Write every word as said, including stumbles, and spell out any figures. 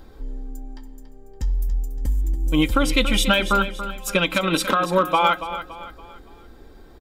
When you first get your sniper, it's going to come in this cardboard box.